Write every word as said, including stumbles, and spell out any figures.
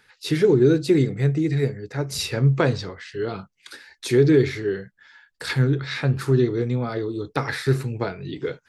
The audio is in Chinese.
其实我觉得这个影片第一特点是它前半小时啊，绝对是看出看出这个维德纽瓦有有大师风范的一个